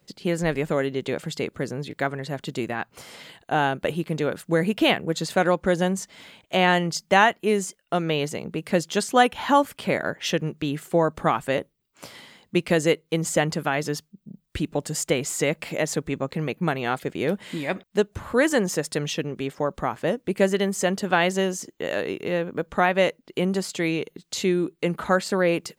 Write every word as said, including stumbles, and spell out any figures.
He doesn't have the authority to do it for state prisons. Your governors have to do that. Uh, but he can do it where he can, which is federal prisons. And that is amazing because just like healthcare shouldn't be for profit because it incentivizes people to stay sick so people can make money off of you. Yep. The prison system shouldn't be for profit because it incentivizes uh, a private industry to incarcerate